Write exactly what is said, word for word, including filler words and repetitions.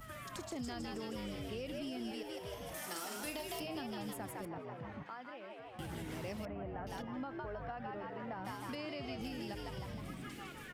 ಅಷ್ಟು ಚೆನ್ನಾಗಿರೋ air B N B ನಾವು ಬಿಡೋಕ್ಕೆ ನಂಗೆ ಮನಸ್ಸಾಗ್ತಿಲ್ಲ. ಆದರೆ ನೆರೆ ಹೊರೆ ಎಲ್ಲ ತುಂಬ ಕೊಳಕಾಗಿರೋದ್ರಿಂದ ಬೇರೆ ವಿಧಿ ಇಲ್ಲ.